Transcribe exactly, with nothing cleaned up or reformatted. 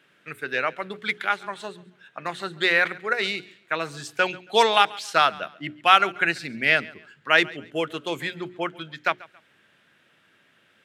federal para duplicar as nossas, as nossas B R por aí, que elas estão colapsadas. E para o crescimento, para ir para o porto, eu estou vindo do porto de Itapeva.